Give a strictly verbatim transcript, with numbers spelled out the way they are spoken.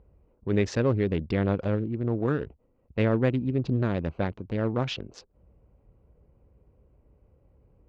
When they settle here, they dare not utter even a word. They are ready even to deny the fact that they are Russians.